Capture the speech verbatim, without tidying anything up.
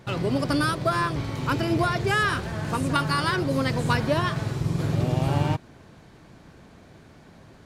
Kalau gue mau ke Tanah Abang, anterin gue aja. Sampai Pangkalan, gue mau naik Kopaja.